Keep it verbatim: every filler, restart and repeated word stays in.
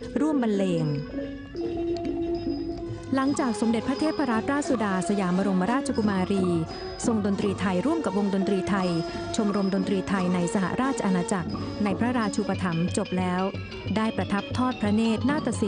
ร่วมบรรเลงหลังจากสมเด็จพระเทพรัตนราชสุดาสยามบรมราชกุมารีทรงดนตรีไทยร่วมกับวงดนตรีไทยชมรมดนตรีไทยในสหราชอาณาจักรในพระราชูปถัมภ์จบแล้วได้ประทับทอดพระเนตรนาฏศิลป์